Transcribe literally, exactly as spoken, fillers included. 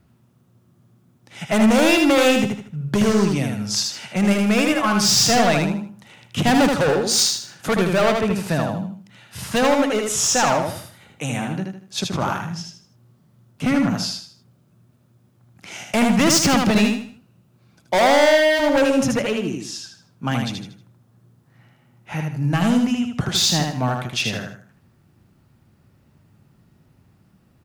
And they made billions. And they made it on selling chemicals for developing film, film itself, and, surprise, cameras. And this company, all the way into the eighties, mind you, had ninety percent market share